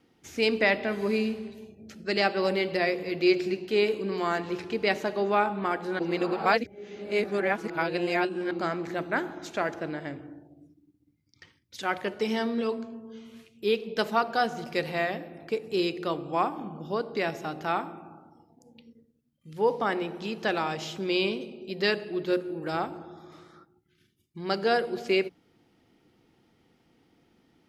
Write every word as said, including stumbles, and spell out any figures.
Same pattern वही, पहले आप लोगों ने डेट लिख के उन्वान लिख के पैसा कौवा मार्जिन में लोगों का एक आगे काम लिखना अपना स्टार्ट करना है। स्टार्ट करते हैं हम लोग। एक दफ़ा का जिक्र है कि एक कौवा बहुत प्यासा था, वो पानी की तलाश में इधर उधर उड़ा, मगर उसे